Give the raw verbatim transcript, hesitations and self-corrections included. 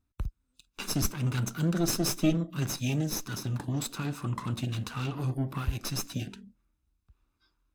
Es ist ein ganz anderes System als jenes, das im Großteil von Kontinentaleuropa existiert.